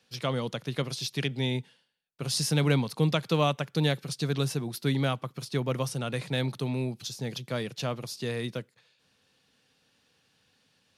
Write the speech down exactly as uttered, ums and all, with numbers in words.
Říkám, jo, tak teďka prostě čtyři dny prostě se nebudeme moc kontaktovat, tak to nějak prostě vedle sebe ustojíme a pak prostě oba dva se nadechneme k tomu, přesně jak říká Jirča, prostě hej, tak